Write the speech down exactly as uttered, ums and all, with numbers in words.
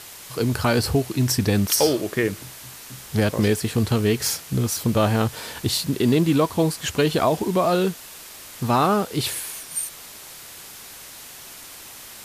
im Kreis Hochinzidenz. Oh, okay. Wertmäßig unterwegs. Das von daher, ich nehme die Lockerungsgespräche auch überall wahr. Ich